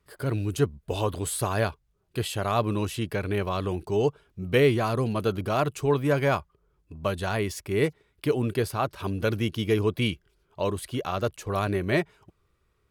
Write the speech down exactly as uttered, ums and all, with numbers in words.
کر مجھے بہت غصہ آیا کہ شراب نوشی کرنے والوں کو بے یار و مددگار چھوڑ دیا گیا، بجائے اس کے کہ ان کے ساتھ ہمدردی کی گئی ہوتی اور اس کی عادت چھڑانے میں